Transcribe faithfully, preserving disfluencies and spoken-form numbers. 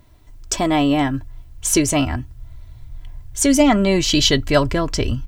ten a m Suzanne. Suzanne knew she should feel guilty.